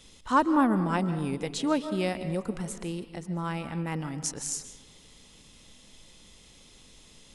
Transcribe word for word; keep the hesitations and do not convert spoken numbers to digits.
Pardon my reminding you that you are here in your capacity as my amanuensis.